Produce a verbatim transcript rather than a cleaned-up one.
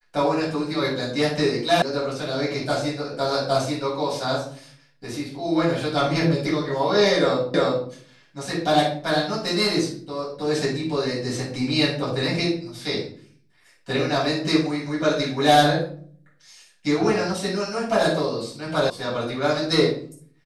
Está bueno esto último que planteaste de, claro, la otra persona ve que está haciendo, está, está haciendo cosas, decís, uh, bueno, yo también me tengo que mover, o, pero, no sé, para, para no tener es- todo, todo ese tipo de, de sentimientos, tenés que, no sé, tener una mente muy, muy particular, que bueno, no sé, no, no es para todos, no es para, o sea, particularmente.